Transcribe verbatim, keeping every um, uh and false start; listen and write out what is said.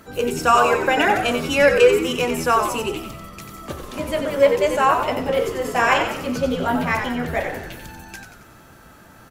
Install your printer, and here is the install C D. You can simply lift this off and put it to the side to continue unpacking your printer.